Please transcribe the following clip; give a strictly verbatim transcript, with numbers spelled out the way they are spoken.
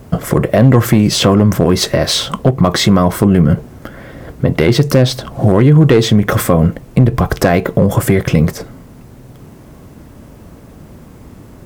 voor de Endorphy Solemn Voice S op maximaal volume. Met deze test hoor je hoe deze microfoon in de praktijk ongeveer klinkt.